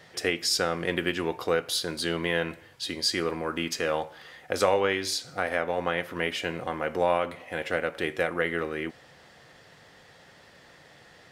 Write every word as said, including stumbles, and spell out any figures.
take some individual clips and zoom in so you can see a little more detail. As always, I have all my information on my blog, and I try to update that regularly.